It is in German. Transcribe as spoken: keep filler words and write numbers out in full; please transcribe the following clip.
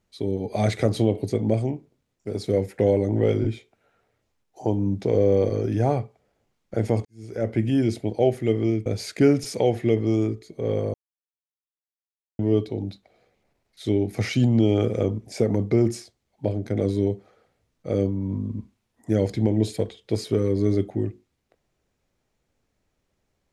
So, ah, ich kann es hundert Prozent machen. Es wäre auf Dauer langweilig. Und äh, ja, einfach dieses R P G, dass man auflevelt, äh, Skills auflevelt äh, wird und so verschiedene, ähm, ich sag mal, Builds machen kann. Also, ähm, ja, auf die man Lust hat. Das wäre sehr, sehr cool.